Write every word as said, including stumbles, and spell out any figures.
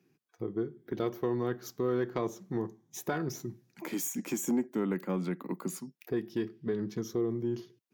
Tabii. Platformlar kısmı öyle kalsın mı? İster misin? Kes, kesinlikle öyle kalacak o kısım. Peki. Benim için sorun değil.